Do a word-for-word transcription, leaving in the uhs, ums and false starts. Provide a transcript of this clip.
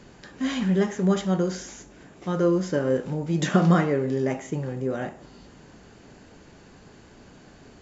relax watch all those all those err movie drama you're relaxing already what right